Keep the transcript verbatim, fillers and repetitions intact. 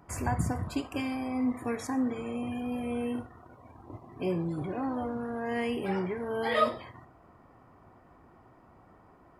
Lots of chicken for Sunday. Enjoy, enjoy.